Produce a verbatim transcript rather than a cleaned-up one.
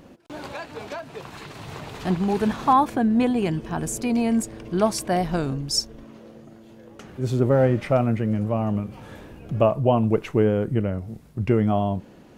And more than half a million Palestinians lost their homes. This is a very challenging environment, but one which we're, you know, doing our